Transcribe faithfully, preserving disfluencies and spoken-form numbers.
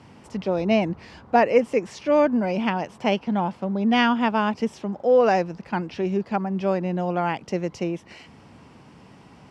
to join in. But it's extraordinary how it's taken off, and we now have artists from all over the country who come and join in all our activities.